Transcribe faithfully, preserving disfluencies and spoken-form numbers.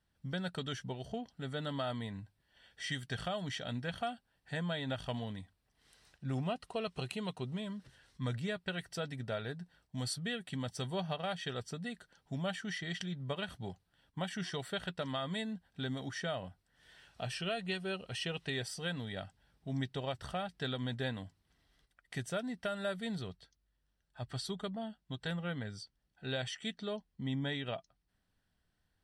בין הקדוש ברוך הוא לבין המאמין. שבטך ומשענתך המה ינחמוני. לעומת כל הפרקים הקודמים, מגיע פרק צדיק ד' ומסביר כי מצבו הרע של הצדיק הוא משהו שיש להתברך בו, משהו שהופך את המאמין למאושר. אשרי הגבר אשר תייסרנו יה, ומתורתך תלמדנו. כיצד ניתן להבין זאת? הפסוק הבא נותן רמז, להשקיט לו ממי רע.